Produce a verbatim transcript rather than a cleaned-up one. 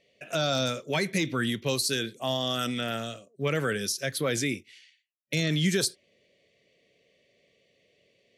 uh, white paper you posted on uh, whatever it is, X Y Z, and you just